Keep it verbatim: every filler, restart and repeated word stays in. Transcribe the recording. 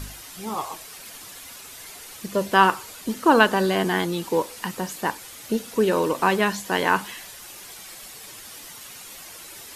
Joo. Ja tota, nyt kun ollaan tälleen näin niin kuin tässä pikkujouluajassa ja